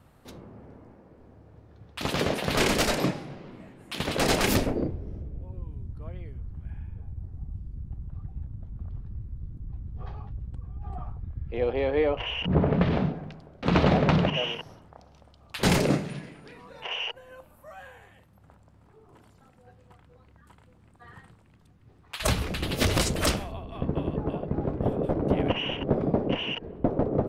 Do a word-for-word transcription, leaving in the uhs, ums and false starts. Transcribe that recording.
Heal, heal, heal.